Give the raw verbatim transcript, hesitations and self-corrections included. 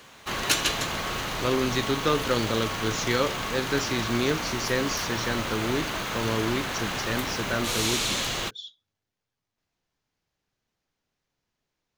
La longitud del tronc de l'actuació és de sis mil sis-cents seixanta-vuit coma vuit mil set-cents setanta-vuit metres.